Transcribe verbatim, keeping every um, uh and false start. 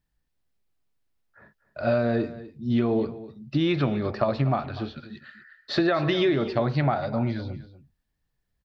呃，有第一种有条形码的是什么？世界上第一个有条形码的东西是什么？